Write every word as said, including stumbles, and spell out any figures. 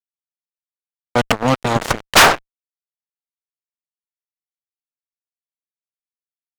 But what of it?